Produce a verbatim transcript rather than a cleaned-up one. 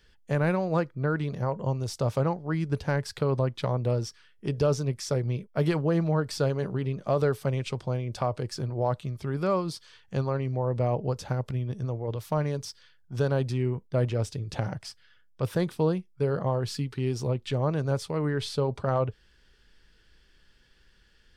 And I don't like nerding out on this stuff. I don't read the tax code like John does. It doesn't excite me. I get way more excitement reading other financial planning topics and walking through those and learning more about what's happening in the world of finance than I do digesting tax. But thankfully, there are C P As like John, and that's why we are so proud